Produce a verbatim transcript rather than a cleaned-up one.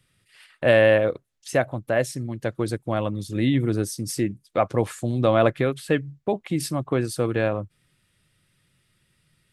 É, se acontece muita coisa com ela nos livros, assim, se aprofundam ela, que eu sei pouquíssima coisa sobre ela.